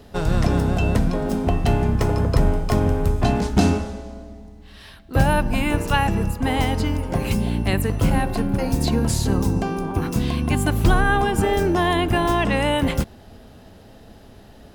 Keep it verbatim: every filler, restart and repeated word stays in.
Love gives life its magic as it captivates your soul. It's the flowers in my garden.